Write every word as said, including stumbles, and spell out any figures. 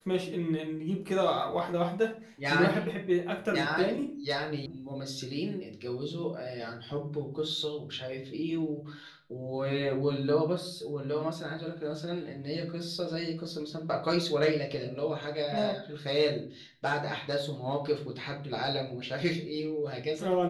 ماشي، ان إن نجيب كده واحدة واحدة، عشان الواحد يعني بيحب اكتر من يعني التاني. يعني ممثلين اتجوزوا آه، عن حب وقصة ومش عارف ايه و... و... واللي هو بس واللي هو مثلا عايز اقول لك مثلا ان هي قصة زي قصة مثلا بقى قيس وليلى كده، اللي هو حاجة اه. في الخيال بعد احداث ومواقف وتحدي العالم ومش عارف ايه وهكذا.